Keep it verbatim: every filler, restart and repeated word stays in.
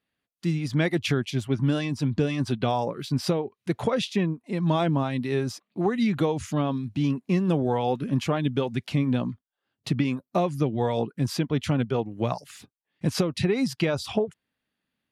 these mega churches with millions and billions of dollars. And so the question in my mind is, where do you go from being in the world and trying to build the kingdom to being of the world and simply trying to build wealth? And so today's guest, Hope